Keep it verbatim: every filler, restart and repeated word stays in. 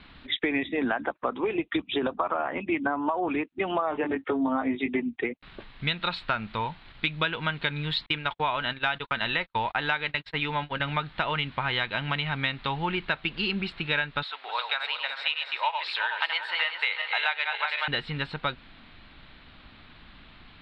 experience nila, dapat well-equipped sila para hindi na maulit yung mga ganitong mga insidente. Mientras tanto, pigbalo man kan news team na kuwaon ang lado kan Aleco, alagad nagsayuma mo nang magtaonin pahayag ang manihamento huli tapig iimbestigaran pa subuot kan rilang city officer ang insidente. Alagad bukas manda sinda sa pag